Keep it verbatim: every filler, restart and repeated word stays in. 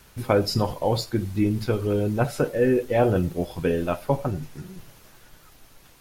Ebenfalls noch ausgedehntere Nasse-Elf-Erlenbruchwälder vorhanden.